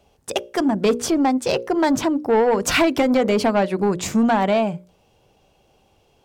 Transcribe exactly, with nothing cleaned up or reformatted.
쬐끔만 며칠만 쬐끔만 참고 잘 견뎌내셔가지고 주말에